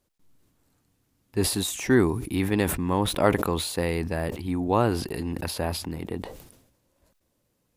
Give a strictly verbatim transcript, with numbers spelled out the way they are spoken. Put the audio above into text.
This is true, even if most articles say that he was assassinated.